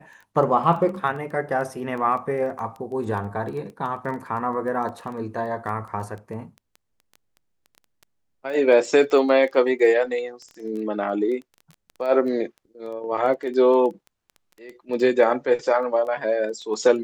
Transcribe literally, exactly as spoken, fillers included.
पर वहाँ पे खाने का क्या सीन है? वहाँ पे आपको कोई जानकारी है कहाँ पे हम खाना वगैरह अच्छा मिलता है या कहाँ खा सकते हैं? भाई वैसे तो मैं कभी गया नहीं हूँ सिम- मनाली। पर म- वहाँ के जो एक मुझे जान पहचान वाला है सोशल